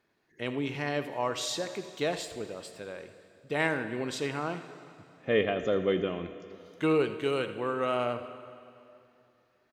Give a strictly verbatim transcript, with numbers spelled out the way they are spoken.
And we have our second guest with us today. Darren, you want to say hi? Hey, how's everybody doing? Good, good. We're uh,